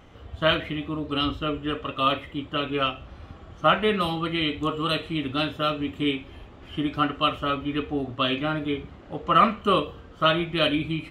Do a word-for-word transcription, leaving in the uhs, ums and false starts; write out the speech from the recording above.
ਸਾਹਿਬ श्री गुरु ग्रंथ साहिब जी प्रकाश किया गया। साढ़े नौ बजे गुरुद्वारा शहीदगंज साहब विखे श्री अखंड पाठ साहिब जी के भोग पाए जाएंगे। उपरंत सारी दिहाड़ी ही